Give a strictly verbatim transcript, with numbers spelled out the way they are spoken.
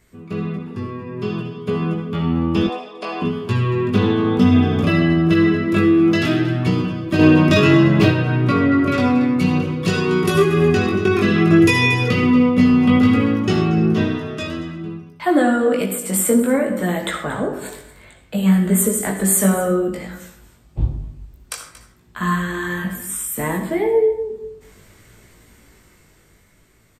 Hello, it's December the twelfth, and this is episode uh, seven?